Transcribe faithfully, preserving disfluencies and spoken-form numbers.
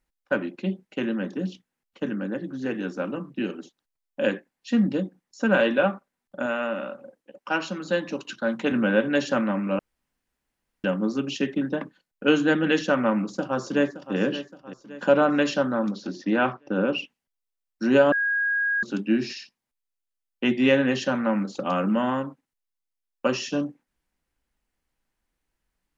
tabii ki kelimedir. Kelimeleri güzel yazalım diyoruz. Evet, şimdi sırayla e, karşımıza en çok çıkan kelimelerin eş anlamları hızlı bir şekilde. Özlem'in eş anlamlısı hasrettir. Karan'ın eş anlamlısı siyahtır. Rüyanın eş anlamlısı düş. Hediyenin eş anlamlısı armağan. Başın